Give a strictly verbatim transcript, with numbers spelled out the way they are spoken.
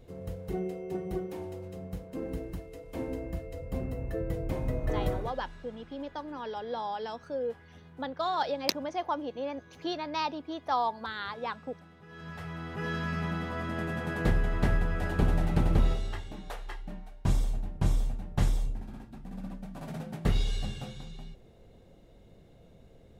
ใจเนาะว่าแบบคืนนี้พี่ไม่ต้องนอนร้อนๆแล้วคือมันก็ยังไงคือไม่ใช่ความผิดนี่พี่แน่ๆที่พี่จองมาอย่างถูก